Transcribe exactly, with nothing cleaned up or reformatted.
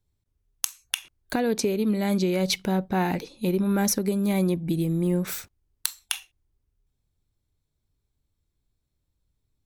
Kkaloti eri mu langi eya kipaapaali eri mu maaso g'ennyaanya ebbiri emmyufu.